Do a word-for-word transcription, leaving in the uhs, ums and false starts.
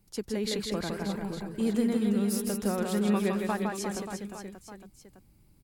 cieplejszych porach roku. Jedyny minus to to, że nie mogę chwalić się